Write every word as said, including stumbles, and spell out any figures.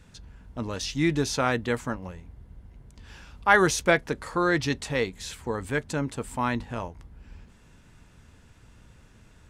unless you decide differently. I respect the courage it takes for a victim to find help.